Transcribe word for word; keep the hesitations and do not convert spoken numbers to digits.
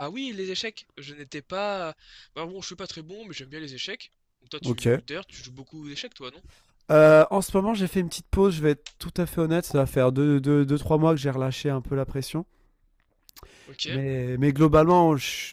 Ah oui, les échecs. Je n'étais pas. Bah bon, je suis pas très bon, mais j'aime bien les échecs. Toi, tu Ok. d'ailleurs, tu joues beaucoup aux échecs, toi, non? Euh, en ce moment, j'ai fait une petite pause, je vais être tout à fait honnête, ça va faire deux deux deux trois mois que j'ai relâché un peu la pression. Ok. Mais, mais globalement, je-